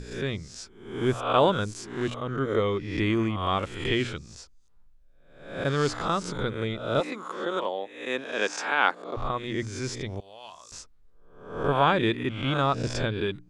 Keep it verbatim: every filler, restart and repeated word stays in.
things with elements which undergo daily modifications. And there is consequently nothing criminal in an attack upon the existing laws, provided it be not attended